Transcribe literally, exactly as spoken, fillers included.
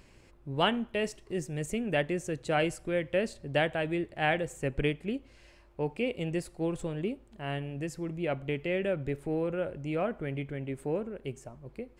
One test is missing, that is a chi-square test, that I will add separately, okay, in this course only, and this would be updated before the year twenty twenty-four exam, okay.